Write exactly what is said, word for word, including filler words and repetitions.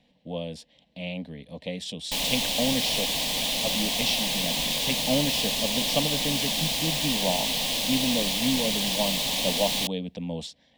was angry. Okay, so take ownership of your issues and everything. Take ownership of the, some of the things that you did do wrong, even though you are the one that walked away with the most